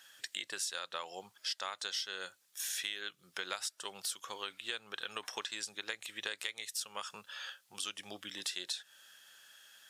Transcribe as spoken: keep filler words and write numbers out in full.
geht es ja darum, statische Fehlbelastungen zu korrigieren, mit Endoprothesen Gelenke wieder gängig zu machen, um so die Mobilität